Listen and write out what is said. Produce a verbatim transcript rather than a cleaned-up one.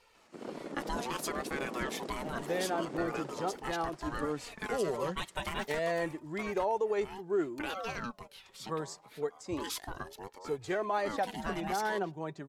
And then I'm going to jump down to verse four and read all the way through verse fourteen. So Jeremiah chapter twenty-nine, I'm going to